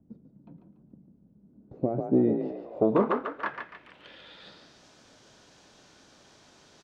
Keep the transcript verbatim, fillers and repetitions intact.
plastic holder.